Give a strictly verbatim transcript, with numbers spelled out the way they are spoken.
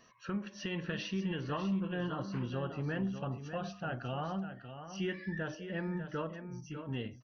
Fünfzehn verschiedene Sonnenbrillen aus dem Sortiment von Foster Grant zierten das M. Sydney.